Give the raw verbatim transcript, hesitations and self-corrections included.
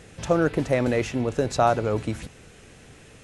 Toner contamination within inside of Okie.